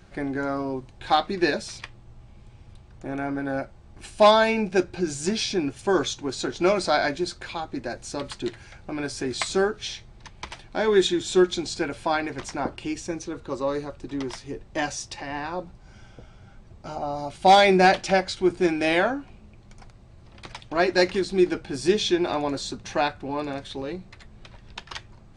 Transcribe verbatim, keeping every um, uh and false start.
I can go copy this, and I'm going to find the position first with search. Notice I, I just copied that substitute. I'm going to say search. I always use search instead of find if it's not case sensitive, because all you have to do is hit S tab. Uh, find that text within there. Right? That gives me the position. I want to subtract one actually.